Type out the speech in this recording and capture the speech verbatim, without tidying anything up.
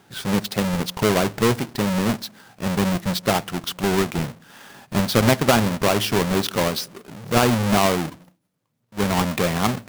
This next ten minutes, call a perfect ten minutes, and then we can start to explore again. And so McAvaney and Brayshaw and these guys, they know when I'm down